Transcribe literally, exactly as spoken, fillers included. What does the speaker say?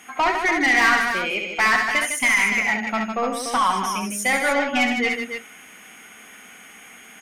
Apart from Marathi, Bhatta sang and composed songs in several Hindu